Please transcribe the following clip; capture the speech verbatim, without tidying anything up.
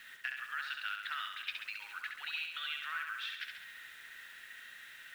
at progressive dot com to join the over twenty-eight million drivers who